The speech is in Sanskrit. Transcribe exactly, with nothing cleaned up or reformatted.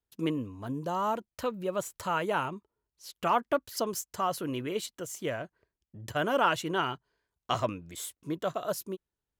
अस्मिन् मन्दार्थव्यवस्थायां स्टार्टअप् संस्थासु निवेशितस्य धनराशिना अहं विस्मितः अस्मि।